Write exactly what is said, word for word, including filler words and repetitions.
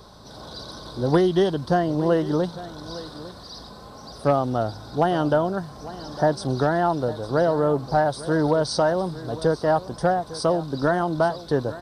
that we did obtain legally from a landowner. Had some ground that the railroad passed through West Salem. They took out the track, sold the ground back to the